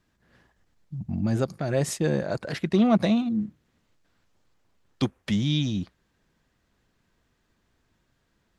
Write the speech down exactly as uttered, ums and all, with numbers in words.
Mas aparece. eh, Acho que tem um até em Tupi.